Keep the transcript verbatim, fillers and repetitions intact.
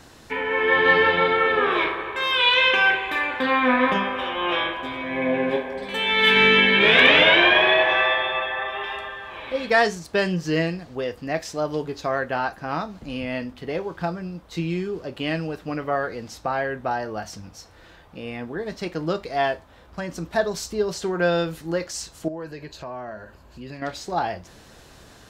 Hey guys, it's Ben Zinn with next level guitar dot com, and today we're coming to you again with one of our Inspired By lessons. And we're going to take a look at playing some pedal steel sort of licks for the guitar using our slides.